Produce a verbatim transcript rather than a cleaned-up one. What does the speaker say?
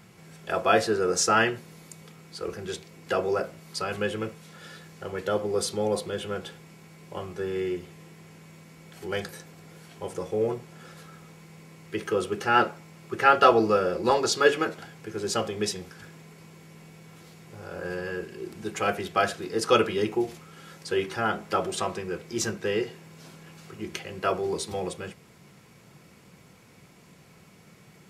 Our bases are the same, so we can just double that same measurement, and we double the smallest measurement on the length of the horn, because we can't we can't double the longest measurement because there's something missing. Uh, the trophy is basically, it's got to be equal, so you can't double something that isn't there, but you can double the smallest measurement.